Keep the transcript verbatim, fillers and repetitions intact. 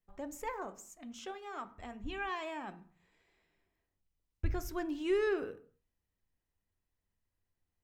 themselves and showing up, and here I am. Because when you